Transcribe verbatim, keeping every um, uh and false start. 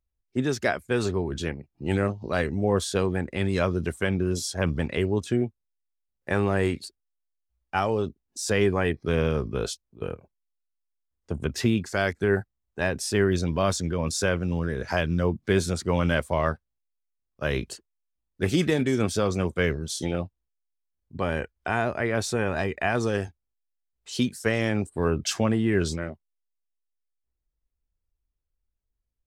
he just got physical with Jimmy, you know, like more so than any other defenders have been able to. And like, I would say like the, the, the, the fatigue factor, that series in Boston going seven when it had no business going that far, like the Heat didn't do themselves no favors, you know. But I, like I said, I, as a Heat fan for twenty years now,